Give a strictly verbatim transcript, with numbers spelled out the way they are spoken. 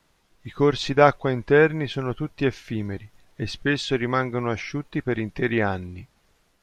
I corsi d'acqua interni sono tutti effimeri e spesso rimangono asciutti per interi anni.